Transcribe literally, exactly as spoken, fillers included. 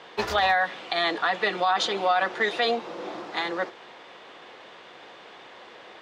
Claire, and I've been washing, waterproofing, and